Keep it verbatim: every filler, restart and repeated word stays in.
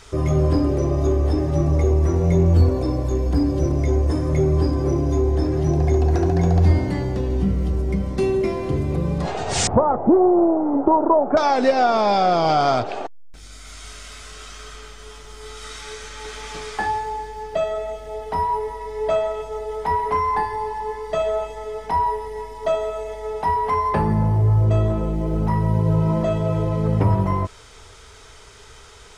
Facundo Roncalha.